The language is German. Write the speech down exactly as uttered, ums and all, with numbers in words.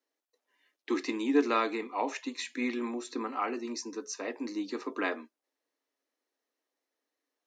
Durch die Niederlage im Aufstiegsspiel musste man allerdings in der zweiten Liga verbleiben.